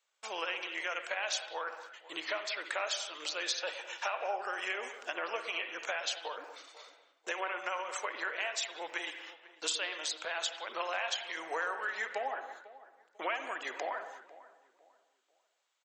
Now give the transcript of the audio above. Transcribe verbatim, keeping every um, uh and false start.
and you got a passport and you come through customs, they say, how old are you? And they're looking at your passport. They want to know if what your answer will be the same as the passport. And they'll ask you, where were you born? When were you born?